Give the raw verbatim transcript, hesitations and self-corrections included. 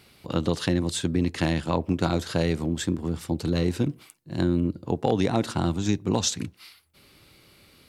datgene wat ze binnenkrijgen ook moeten uitgeven om simpelweg van te leven. En op al die uitgaven zit belasting.